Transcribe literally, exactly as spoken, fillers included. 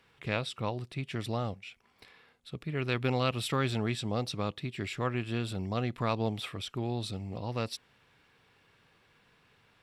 podcast called The Teacher's Lounge. So, Peter, there have been a lot of stories in recent months about teacher shortages and money problems for schools and all that.